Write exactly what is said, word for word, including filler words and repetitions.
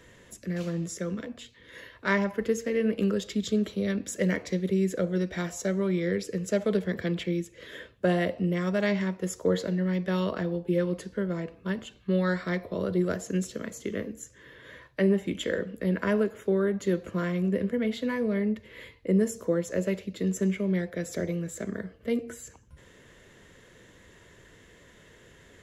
and I learned so much. I have participated in English teaching camps and activities over the past several years in several different countries, but now that I have this course under my belt, I will be able to provide much more high quality lessons to my students in the future, and I look forward to applying the information I learned in this course as I teach in Central America starting this summer. Thanks.